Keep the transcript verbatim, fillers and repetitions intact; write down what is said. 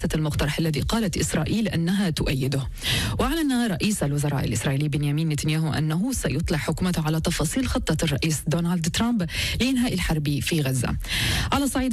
المقترح الذي قالت إسرائيل أنها تؤيده. وأعلن رئيس الوزراء الإسرائيلي بنيامين نتنياهو أنه سيطلع حكومته على تفاصيل خطة الرئيس دونالد ترامب لإنهاء الحرب في غزة. على صعيد